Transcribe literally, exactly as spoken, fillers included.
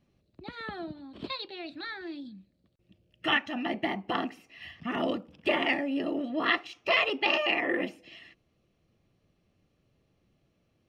No, Teddy Bear's mine. Got on my bed bugs. How dare you watch Teddy Bears?